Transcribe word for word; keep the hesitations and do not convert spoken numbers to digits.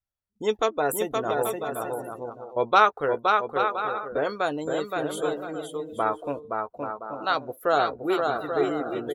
Nyimpa baasa gyina hɔ. Ɔbaa kor, barima ne nyimfa nso baako, na abofra a weedi bɛyɛ bi